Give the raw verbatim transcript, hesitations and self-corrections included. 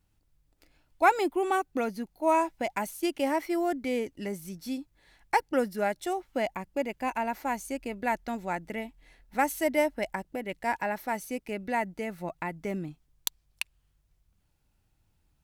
Kwame Nkrumah kplɔ dukɔa ƒe asieke hafi woɖee le zi dzi. Ekplɔ dua tso ƒe akpe ɖeka alafa asieke blaatɔ̃ vɔ adre va se ɖe ƒe akpe ɖeka alafa asieke blaade vɔ ade me.